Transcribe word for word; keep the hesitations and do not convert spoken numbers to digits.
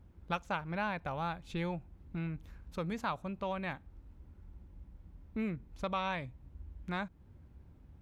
รักษาไม่ได้แต่ว่าชิลอืมส่วนพี่สาวคนโตเนี่ยอืมสบายนะ